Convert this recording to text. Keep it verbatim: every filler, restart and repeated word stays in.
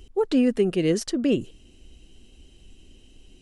What do you think it is to be?